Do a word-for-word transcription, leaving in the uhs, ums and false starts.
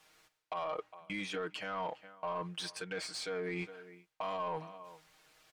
uh, use your account um, just to necessarily um,